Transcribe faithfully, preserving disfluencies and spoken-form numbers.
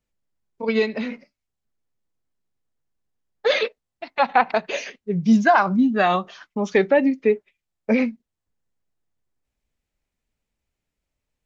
Pour Yen. Bizarre, bizarre. On ne serait pas douté.